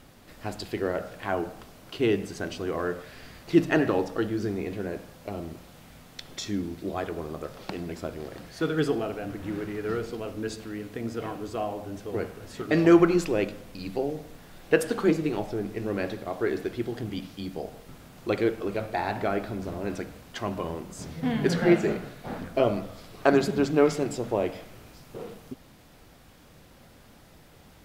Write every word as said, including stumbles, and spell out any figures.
has to figure out how kids, essentially, or kids and adults are using the internet um, to lie to one another in an exciting way. So there is a lot of ambiguity, there is a lot of mystery and things that aren't resolved until right. a certain And point. Nobody's like evil. That's the crazy thing also in, in romantic opera is that people can be evil. Like a like a bad guy comes on and it's like trombones. It's crazy. Um, and there's there's no sense of like